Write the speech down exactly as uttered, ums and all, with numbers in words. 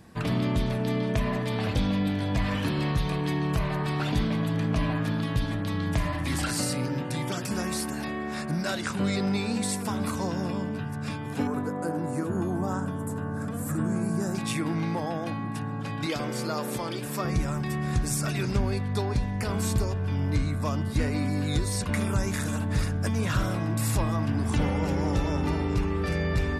Is gesien die wat luister na die goeie nuus van God, woorde in jou hart vloei uit jou mond. Die aanslag van die vyand sal jou nooit ooit kan stop nie, want jy is 'n kryger in die hand van God.